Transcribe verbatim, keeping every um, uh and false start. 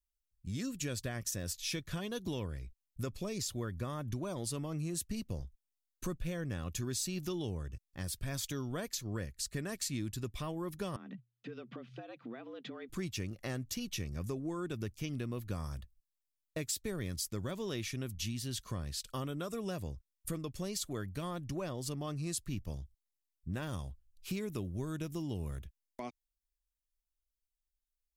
You've just accessed Shekinah Glory, the place where God dwells among His people. Prepare now to receive the Lord as Pastor Rex Ricks connects you to the power of God, to the prophetic revelatory preaching and teaching of the Word of the Kingdom of God. Experience the revelation of Jesus Christ on another level from the place where God dwells among His people. Now, hear the word of the Lord.